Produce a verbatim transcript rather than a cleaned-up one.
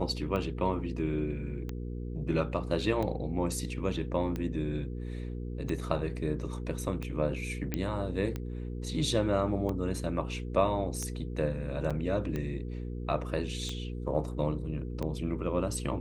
pense, tu vois, j'ai pas envie de, de la partager. En- en- moi aussi, tu vois, j'ai pas envie de, d'être avec euh, d'autres personnes, tu vois, je suis bien avec. Si jamais à un moment donné ça marche pas, on se quitte euh, à l'amiable et après je rentre dans une, dans une nouvelle relation.